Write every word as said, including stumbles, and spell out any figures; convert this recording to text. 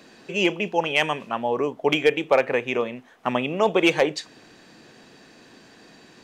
எப்படி போனீங்க மேம்? நம்ம ஒரு கொடி கட்டி பறக்கிற ஹீரோயின், நம்ம இன்னும் பெரிய ஹைட்ஸ்